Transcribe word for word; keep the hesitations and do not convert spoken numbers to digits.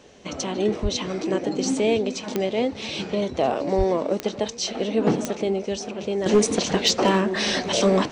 Ачаар энэ хүн шахамд надад ирсэн гэж хэлмээр байна. Тэгээд мөн удирдахч ерөнхий боловсролын нэгдүгээр сургуулийн нарийн цэцэрлэг багштай болон